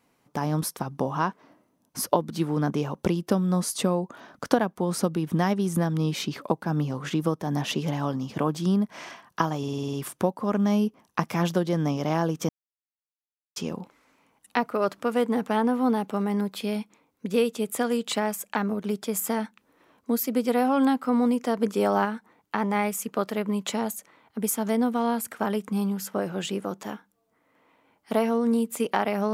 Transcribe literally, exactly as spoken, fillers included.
tajomstva Boha, z obdivu nad jeho prítomnosťou, ktorá pôsobí v najvýznamnejších okamihoch života našich rehoľných rodín, ale jej v pokornej a každodennej realite. Ako odpoveď na Pánovo napomenutie, bdejte celý čas a modlite sa, musí byť rehoľná komunita bdelá a nájsť si potrebný čas, aby sa venovala skvalitneniu svojho života. Rehoľníci a rehoľníci